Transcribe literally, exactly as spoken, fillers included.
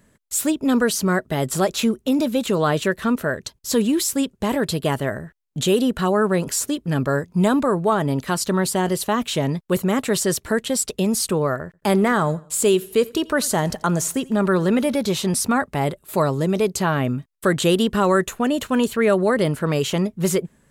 Sleep Number Smart Beds let you individualize your comfort so you sleep better together. J D Power ranks Sleep Number number one in customer satisfaction with mattresses purchased in-store. And now, save fifty percent on the Sleep Number Limited Edition Smart Bed for a limited time. For J D Power twenty twenty-three award information, visit